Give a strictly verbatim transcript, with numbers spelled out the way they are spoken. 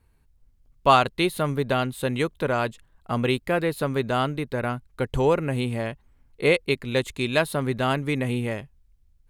ਭਾਰਤੀ ਸੰਵਿਧਾਨ ਸੰਯੁਕਤ ਰਾਜ ਅਮਰੀਕਾ ਦੇ ਸੰਵਿਧਾਨ ਦੀ ਤਰ੍ਹਾਂ ਕਠੋਰ ਨਹੀਂ ਹੈ, ਇਹ ਇੱਕ ਲਚਕੀਲਾ ਸੰਵਿਧਾਨ ਵੀ ਨਹੀਂ ਹੈ।